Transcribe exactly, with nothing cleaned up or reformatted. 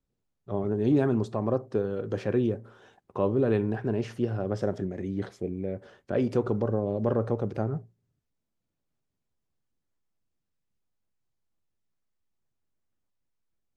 اه ده يجي يعمل مستعمرات آه، بشريه قابله لان احنا نعيش فيها، مثلا في المريخ، في ال... في اي كوكب بره بره الكوكب بتاعنا.